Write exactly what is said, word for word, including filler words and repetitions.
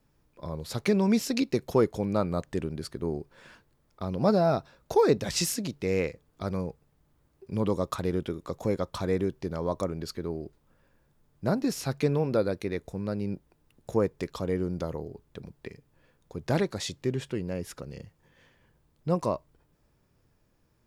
あの酒飲みすぎて声こんなんなってるんですけど、あのまだ声出しすぎてあの喉が枯れるというか声が枯れるっていうのは分かるんですけど、なんで酒飲んだだけでこんなに声って枯れるんだろうって思って、これ誰か知ってる人いないですかね。なんか